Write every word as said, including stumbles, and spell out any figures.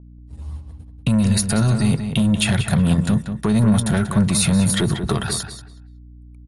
En el estado de encharcamiento pueden mostrar condiciones reductoras.